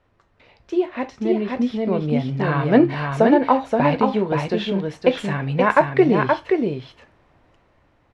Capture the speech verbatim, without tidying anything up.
Die hat die nämlich hat nicht nämlich nur mehr nicht Namen, Namen, sondern auch beide juristischen Examina abgelegt. abgelegt.